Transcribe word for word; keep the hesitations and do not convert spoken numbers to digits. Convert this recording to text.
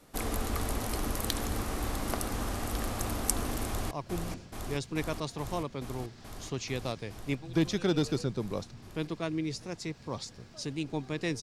Acum, i-aș spune catastrofală pentru societate. De ce credeți că se întâmplă asta? Pentru că administrația e proastă. Sunt incompetenți.